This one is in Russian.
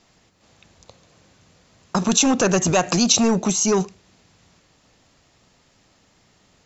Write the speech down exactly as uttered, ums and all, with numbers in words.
а почему тогда тебя отличный укусил